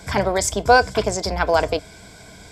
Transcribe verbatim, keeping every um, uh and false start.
kind of a risky book because it didn't have a lot of big